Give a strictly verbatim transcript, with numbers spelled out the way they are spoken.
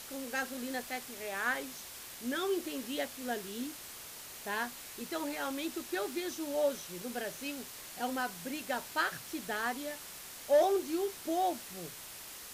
com gasolina sete reais, não entendi aquilo ali, tá? Então, realmente, o que eu vejo hoje no Brasil é uma briga partidária onde o povo